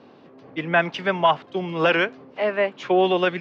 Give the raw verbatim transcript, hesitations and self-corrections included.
bilmem ki ve Mahdumları evet. çoğul olabilir.